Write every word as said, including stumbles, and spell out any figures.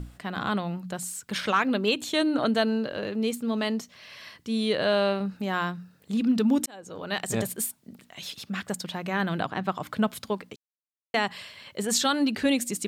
keine Ahnung, das geschlagene Mädchen und dann äh, im nächsten Moment die, äh, ja, liebende Mutter so, ne? Also ja. das ist, ich, ich mag das total gerne und auch einfach auf Knopfdruck. Ja, es ist schon die Königsdisziplin,